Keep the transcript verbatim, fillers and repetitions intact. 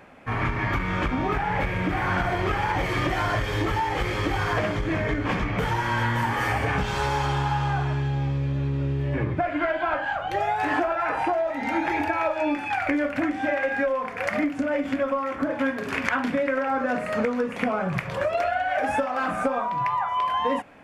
Thank you very much. Yeah. This is our last song. We've been Knowles. We appreciated your mutilation of our equipment and being around us for all this time. This is our last song. This